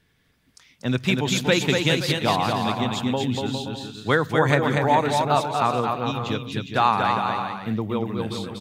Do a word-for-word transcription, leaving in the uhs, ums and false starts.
And the people, and the people spake, spake against, against God, God and against, against Moses, Moses. Wherefore have you brought us up out of Egypt to die in the wilderness?